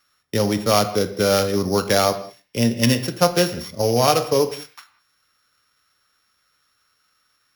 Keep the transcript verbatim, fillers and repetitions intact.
you know, we thought that uh, it would work out. And, and it's a tough business. A lot of folks